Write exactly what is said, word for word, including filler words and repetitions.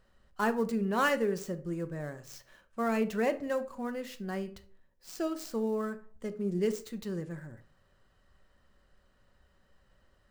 "I will do neither," said Bleoberis, "for I dread no Cornish knight so sore that me list to deliver her."